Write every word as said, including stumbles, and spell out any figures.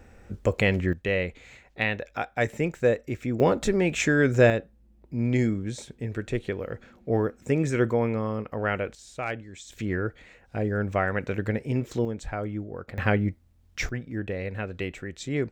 bookend your day. And I, I think that if you want to make sure that news in particular, or things that are going on around outside your sphere, uh, your environment, that are going to influence how you work and how you treat your day and how the day treats you,